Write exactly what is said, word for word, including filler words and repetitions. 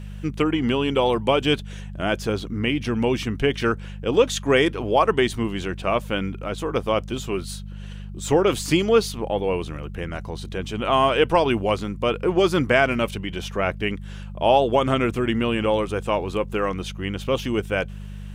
thirty million dollars budget. That says major motion picture. It looks great. Water-based movies are tough, and I sort of thought this was sort of seamless, although I wasn't really paying that close attention. Uh, it probably wasn't, but it wasn't bad enough to be distracting. All one hundred thirty million dollars I thought was up there on the screen, especially with that